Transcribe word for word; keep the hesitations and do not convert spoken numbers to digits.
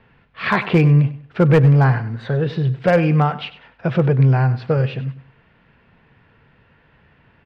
hacking Forbidden Lands. So this is very much a Forbidden Lands version.